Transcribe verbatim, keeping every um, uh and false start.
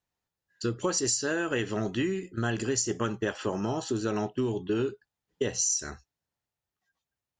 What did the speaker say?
Ce processeur est vendu, malgré ses bonnes performances, aux alentours de pièces.